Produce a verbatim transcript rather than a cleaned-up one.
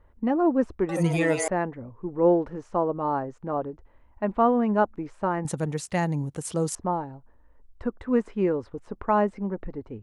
Nello whispered in the ear of Sandro, who rolled his solemn eyes, nodded, and following up these signs of understanding with a slow smile, took to his heels with surprising rapidity.